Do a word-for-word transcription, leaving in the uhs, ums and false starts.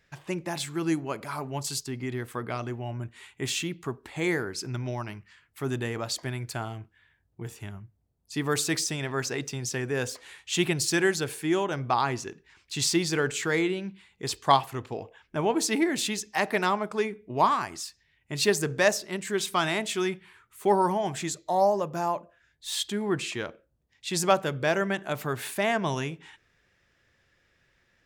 I think that's really what God wants us to get here for a godly woman, is she prepares in the morning for the day by spending time with him. See, verse sixteen and verse eighteen say this: she considers a field and buys it. She sees that her trading is profitable. Now, what we see here is she's economically wise, and she has the best interest financially for her home. She's all about stewardship. She's about the betterment of her family,